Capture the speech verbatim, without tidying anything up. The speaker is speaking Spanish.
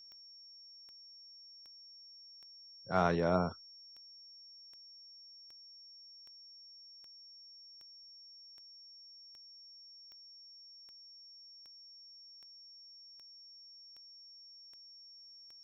Ah, ya.